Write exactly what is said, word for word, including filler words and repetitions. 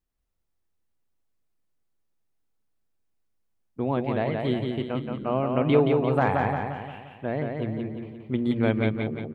Đúng rồi, thì đấy thì thì nó nó nó điêu nó giả đấy, thì mình, mình nhìn vào mình, mình